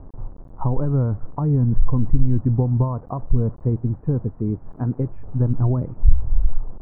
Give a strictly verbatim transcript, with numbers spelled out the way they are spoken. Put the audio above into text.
However, ions continue to bombard upward-facing surfaces and etch them away.